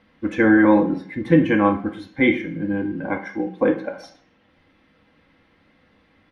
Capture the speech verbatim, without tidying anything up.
material is contingent on participation in an actual playtest.